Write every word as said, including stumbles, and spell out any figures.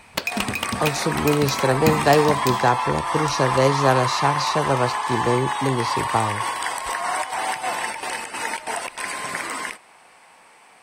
El subministrament d'aigua potable procedeix de la xarxa d'abastiment municipal.